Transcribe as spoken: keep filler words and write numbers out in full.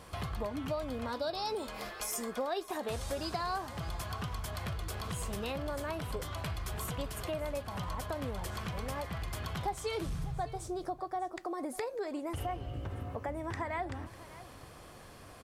ボンボンにマドレーヌ、すごい食べっぷりだ。思念のナイフ、突きつけられたら後には引けない。菓子売り、私にここからここまで全部売りなさい。お金は払うわ。